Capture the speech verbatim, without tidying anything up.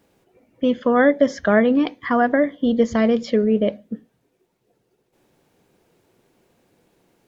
Before discarding it, however, he decided to read it.